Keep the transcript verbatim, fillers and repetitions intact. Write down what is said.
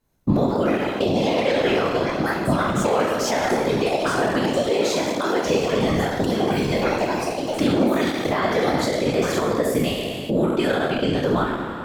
രാജവംശത്തിന്റെ സ്രോതസ്സിനെ ഊട്ടിയുറപ്പിക്കുന്നതുമാണ്.